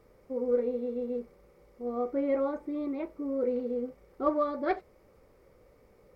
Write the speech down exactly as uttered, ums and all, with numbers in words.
Курив, папироси не курив, водочки